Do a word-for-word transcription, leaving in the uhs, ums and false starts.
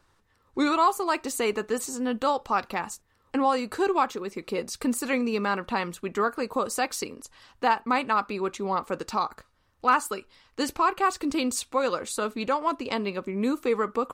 We would also like to say that this is an adult podcast, and while you could watch it with your kids, considering the amount of times we directly quote sex scenes, that might not be what you want for the talk. Lastly, this podcast contains spoilers, so if you don't want the ending of your new favorite book